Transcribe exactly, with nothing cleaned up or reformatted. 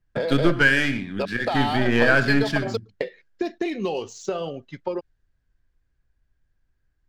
É, Tudo bem, o não dia tá, que vier a gente... Você tem noção que foram